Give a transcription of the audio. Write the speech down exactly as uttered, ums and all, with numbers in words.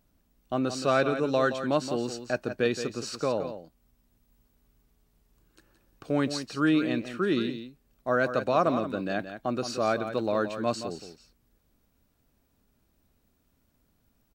on the side of the large muscles at the base of the skull. Points three and three are at the bottom of the neck on the side of the large muscles.